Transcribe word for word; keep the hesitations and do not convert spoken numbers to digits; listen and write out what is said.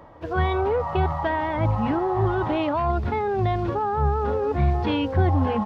When you get back, you'll be all tender and warm. Gee, couldn't we